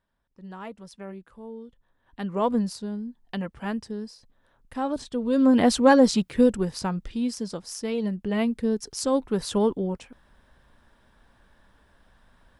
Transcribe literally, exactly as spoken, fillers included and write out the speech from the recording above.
The night was very cold, and Robinson, an apprentice, covered the women as well as he could with some pieces of sail and blankets soaked with salt water.